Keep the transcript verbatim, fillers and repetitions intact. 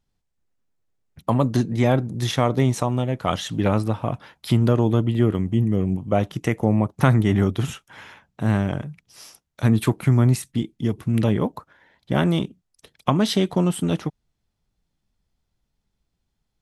Ama d- diğer dışarıda insanlara karşı biraz daha kindar olabiliyorum. Bilmiyorum, bu belki tek olmaktan geliyordur. Ee, Hani çok hümanist bir yapımda yok. Yani ama şey konusunda çok